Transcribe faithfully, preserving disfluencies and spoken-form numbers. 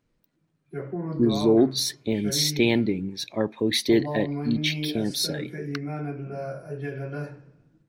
Results and standings are posted at each campsite.